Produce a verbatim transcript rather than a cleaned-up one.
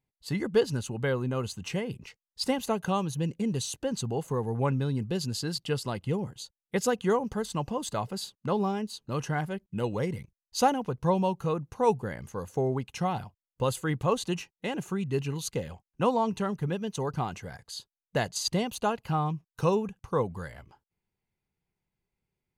so your business will barely notice the change. Stamps dot com has been indispensable for over one million businesses just like yours. It's like your own personal post office. No lines, no traffic, no waiting. Sign up with promo code PROGRAM for a four-week trial, plus free postage and a free digital scale. No long-term commitments or contracts. That's Stamps dot com, code PROGRAM.